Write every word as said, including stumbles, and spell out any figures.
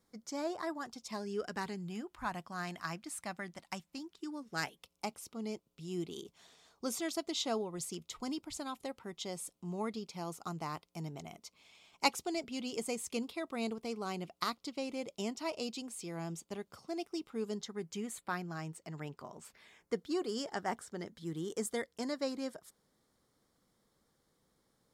Today, I want to tell you about a new product line I've discovered that I think you will like, Exponent Beauty. Listeners of the show will receive twenty percent off their purchase. More details on that in a minute. Exponent Beauty is a skincare brand with a line of activated anti-aging serums that are clinically proven to reduce fine lines and wrinkles. The beauty of Exponent Beauty is their innovative